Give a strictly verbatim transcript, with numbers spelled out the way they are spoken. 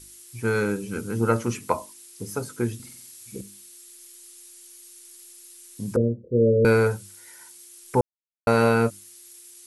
Je je je la touche pas. C'est ça ce que je dis. Donc heu, pour, heu